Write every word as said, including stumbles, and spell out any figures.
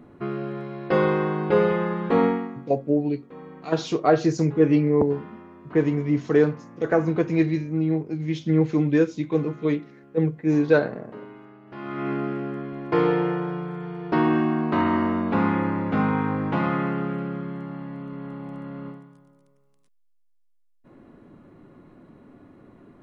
ao público. Acho, acho isso um bocadinho, um bocadinho diferente. Por acaso nunca tinha visto nenhum, visto nenhum filme desses, e quando eu fui, lembro que já...